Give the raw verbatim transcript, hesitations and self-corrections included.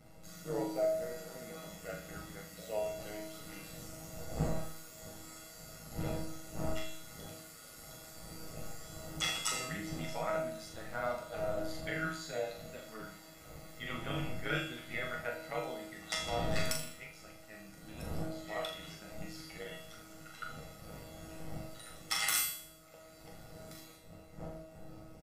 They're all back there. Back there, we have the solid tanks. So the reason he bought them is to have a spare set that were, you know, known good that if you ever had trouble, you could swap in. It takes like ten minutes to swap these things. Okay.